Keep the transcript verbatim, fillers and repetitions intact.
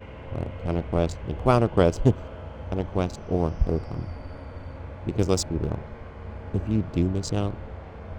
Uh, Counter Quest, Encounter Quest, Counter Quest, or Okami. Because let's be real, if you do miss out,